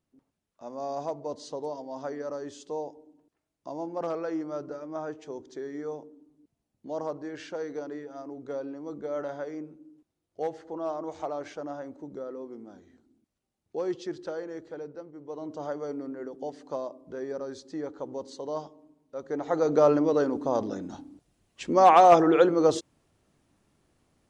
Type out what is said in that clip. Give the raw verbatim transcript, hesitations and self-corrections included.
ama ha badsado ama ha yaraysto ama mar ha la yimaado ama ha joogteeyo mar haddii shaygani aanu gaalnimo gaadhahayn qofkuna aanu xalaashanahayn ku gaaloobi maayo way jirtaa inay kala dambi badan tahay baynu nidhi qofka dee yaraystiya ka badsada laakiin xagga gaalnimadaynu ka hadlaynaa ijmaaca ahlulcilmiga